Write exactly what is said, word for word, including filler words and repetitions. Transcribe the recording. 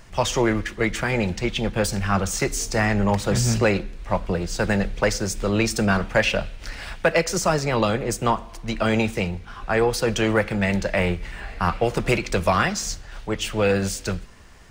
Postural retraining, teaching a person how to sit, stand and also mm-hmm. sleep properly, so then it places the least amount of pressure. But exercising alone is not the only thing. I also do recommend a uh, orthopedic device which was de